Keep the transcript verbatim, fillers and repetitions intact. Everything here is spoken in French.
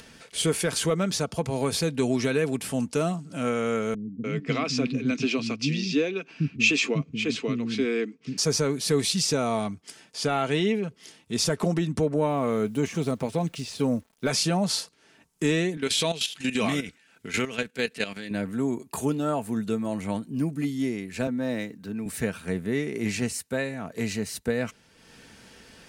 se faire soi-même sa propre recette de rouge à lèvres ou de fond de teint euh, euh, grâce à l'intelligence artificielle chez soi. Chez soi. Donc c'est, ça, ça, ça aussi, ça, ça arrive et ça combine pour moi euh, deux choses importantes qui sont la science et le sens du durable. Mais, je le répète, Hervé Navelou, Crooner vous le demande, Jean, n'oubliez jamais de nous faire rêver et j'espère, et j'espère